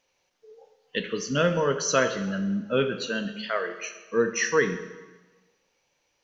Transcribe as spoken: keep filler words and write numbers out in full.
It was no more exciting than an overturned carriage, or a tree.